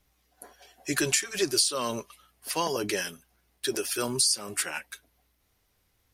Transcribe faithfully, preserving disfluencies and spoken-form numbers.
He contributed the song "Fall Again" to the film's soundtrack.